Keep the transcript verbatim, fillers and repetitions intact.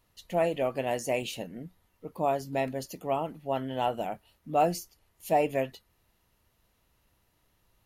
trade organization requires members to grant one another most favored